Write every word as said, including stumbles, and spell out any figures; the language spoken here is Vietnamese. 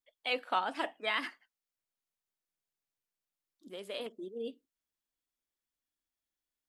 Ê, khó thật nha. Dễ dễ tí đi.